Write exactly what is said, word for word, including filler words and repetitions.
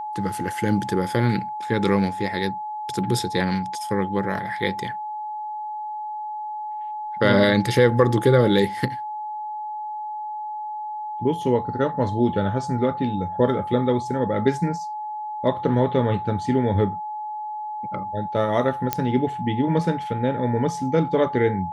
تبقى في الأفلام بتبقى فعلا فيها دراما وفيها حاجات بتتبسط يعني لما تتفرج بره على حاجات يعني. اه. فأنت شايف برضو كده ولا إيه؟ بص، هو كلامك مظبوط. يعني حاسس ان دلوقتي الحوار الافلام ده والسينما بقى بيزنس اكتر ما هو تم- تمثيل وموهبه. آه. يعني انت عارف مثلا يجيبوا بيجيبوا مثلا الفنان او الممثل ده اللي طلع ترند.